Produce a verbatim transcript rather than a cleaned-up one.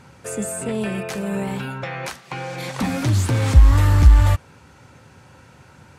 It's a cigarette. I wish that I